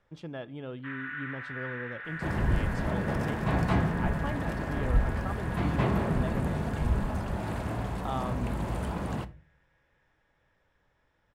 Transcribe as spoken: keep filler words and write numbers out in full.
mentioned that, you know, you, you mentioned earlier that into the games are taking. I find that to be a, a common theme of negative um